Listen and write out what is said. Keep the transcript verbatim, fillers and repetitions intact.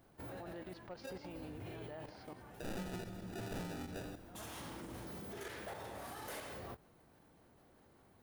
con dei risposti simili fino adesso.